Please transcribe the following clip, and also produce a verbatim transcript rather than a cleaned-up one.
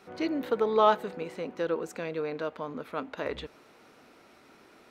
Didn't for the life of me think that it was going to end up on the front page.